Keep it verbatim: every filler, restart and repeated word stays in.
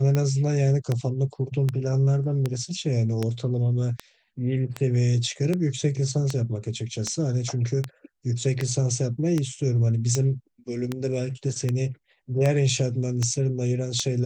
En azından yani kafamda kurduğum planlardan birisi şey yani ortalamamı iyi bir seviyeye çıkarıp yüksek lisans yapmak açıkçası. Hani çünkü yüksek lisans yapmayı istiyorum. Hani bizim bölümde belki de seni diğer inşaat mühendislerinden ayıran şeyler